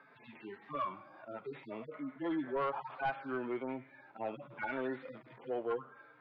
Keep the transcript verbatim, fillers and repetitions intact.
G P U flow uh, based on where you were, how fast you were moving, uh, what the boundaries of the flow were.